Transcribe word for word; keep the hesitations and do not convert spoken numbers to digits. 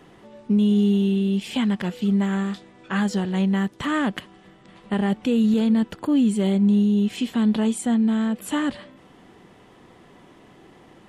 ny fianakaviana azo alaina tahaka raha te hiaina tokoa izay ny fifandraisana tsara.